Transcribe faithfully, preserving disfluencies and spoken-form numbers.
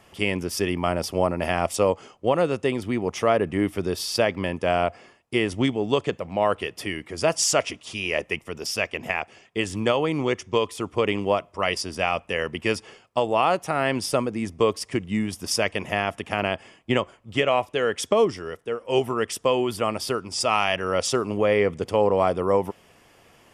Kansas City minus one and a half. So one of the things we will try to do for this segment uh, is we will look at the market too, because that's such a key, I think, for the second half, is knowing which books are putting what prices out there. Because a lot of times some of these books could use the second half to kind of, you know, get off their exposure if they're overexposed on a certain side or a certain way of the total, either over